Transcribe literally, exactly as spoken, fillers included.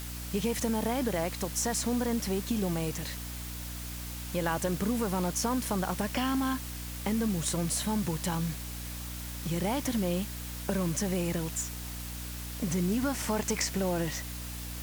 Je geeft hem een rijbereik tot zeshonderdtwee kilometer. Je laat hem proeven van het zand van de Atacama en de moessons van Bhutan. Je rijdt ermee rond de wereld. De nieuwe Ford Explorer.